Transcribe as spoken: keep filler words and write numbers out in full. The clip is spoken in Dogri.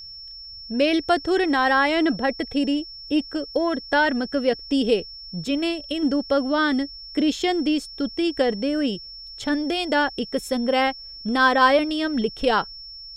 मेलपथुर नारायण भट्टथिरी इक होर धार्मक व्यक्ति हे जि'नें हिंदू भगवान कृश्ण दी स्तुति करदे होई छंदें दा इक संग्रैह् नारायणियम लिखेआ।